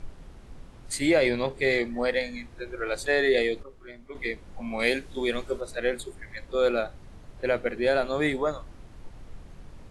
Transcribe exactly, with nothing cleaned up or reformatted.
Sí, hay unos que mueren dentro de la serie y hay otros, por ejemplo, que como él tuvieron que pasar el sufrimiento de la, de la pérdida de la novia y bueno,